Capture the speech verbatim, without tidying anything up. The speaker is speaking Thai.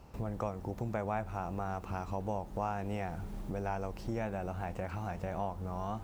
วันก่อนกูเพิ่งไปไหว้พระมาพระเขาบอกว่าเนี่ยเวลาเราเครียดเราหายใจเข้าหายใจออกเนาะ